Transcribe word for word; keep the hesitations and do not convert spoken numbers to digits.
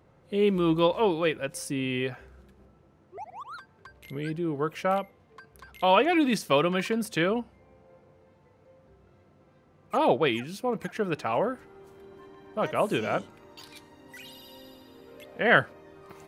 Hey, Moogle. Oh, wait, let's see. Can we do a workshop? Oh, I gotta do these photo missions too? Oh, wait, you just want a picture of the tower? Fuck, I'll do that. There.